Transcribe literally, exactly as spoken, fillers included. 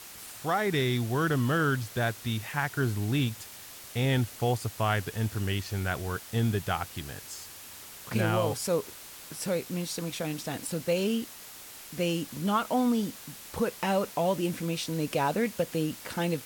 Friday, word emerged that the hackers leaked and falsified the information that were in the documents. Okay, now, whoa, so, sorry, just to make sure I understand. So they, they not only put out all the information they gathered, but they kind of